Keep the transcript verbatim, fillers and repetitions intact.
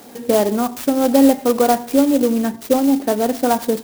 All'esterno sono delle folgorazioni e illuminazioni attraverso la sua